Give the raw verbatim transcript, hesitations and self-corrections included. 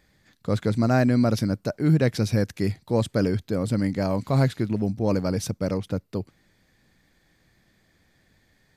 Koska jos mä näin ymmärsin, että yhdeksäs hetki gospel-yhtye on se, minkä on kahdeksankymmentäluvun puolivälissä perustettu.